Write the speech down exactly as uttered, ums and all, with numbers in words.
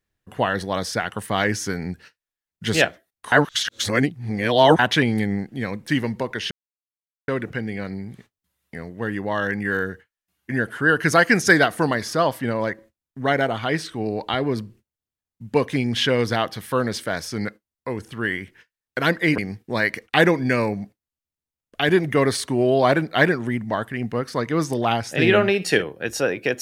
requires a lot of sacrifice and just yeah. so any you know, all matching and you know to even book a show depending on you know where you are in your in your career. Because I can say that for myself, you know, like right out of high school, I was booking shows out to Furnace Fest in oh three, and I'm eighteen. Like I don't know. I didn't go to school. I didn't. I didn't read marketing books. Like it was the last thing. And you don't need to. It's like it's